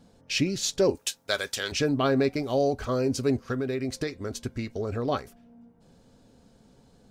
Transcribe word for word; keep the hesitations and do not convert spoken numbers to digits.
She stoked that attention by making all kinds of incriminating statements to people in her life.